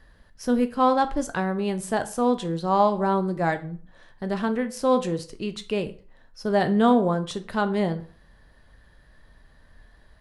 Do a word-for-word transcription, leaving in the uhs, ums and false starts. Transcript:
So he called up his army and set soldiers all round the garden, and a hundred soldiers to each gate, so that no one should come in.